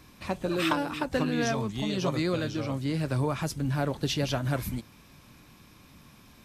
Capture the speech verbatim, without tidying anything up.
حتى حتى ال واحد جانفي ولا اثنين جانفي، هذا هو حسب النهار وقتاش يرجع نهار الاثنين.